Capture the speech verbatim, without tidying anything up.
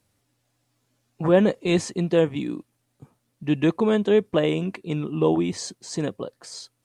When is Interview, the documentary playing in Loews Cineplex?